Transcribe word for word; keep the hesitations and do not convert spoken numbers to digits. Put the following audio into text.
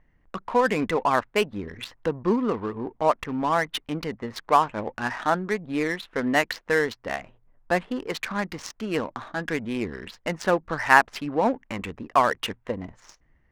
According to our figures, the Boolaroo ought to march into this grotto a hundred years from next Thursday. But he is trying to steal a hundred years, and so perhaps he won't enter the Arch of Phinis.